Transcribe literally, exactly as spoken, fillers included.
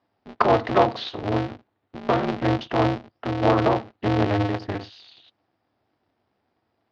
Orthodox would burn brimstone to ward off evil and disease.